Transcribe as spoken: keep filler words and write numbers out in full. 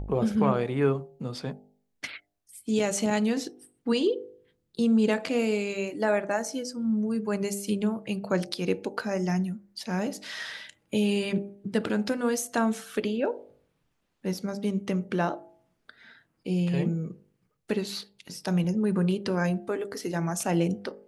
¿O vas como a Ujú. haber ido? No sé. Sí, hace años fui y mira que la verdad sí es un muy buen destino en cualquier época del año, ¿sabes? Eh, de pronto no es tan frío, es más bien templado, Ok. em, pero es- es- también es muy bonito. Hay un pueblo que se llama Salento